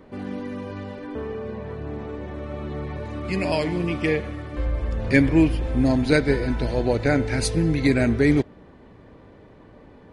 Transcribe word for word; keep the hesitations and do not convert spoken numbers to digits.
این آیونی که امروز نامزد انتخاباتن تصمیم میگیرن بین